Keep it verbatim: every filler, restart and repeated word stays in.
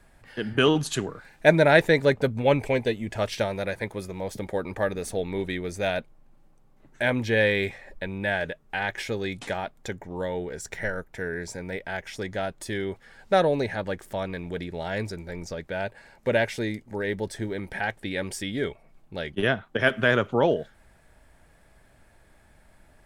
It builds to her. And then I think, like, the one point that you touched on that I think was the most important part of this whole movie was that M J and Ned actually got to grow as characters, and they actually got to not only have, like, fun and witty lines and things like that, but actually were able to impact the M C U. Like, yeah, they had they had a role.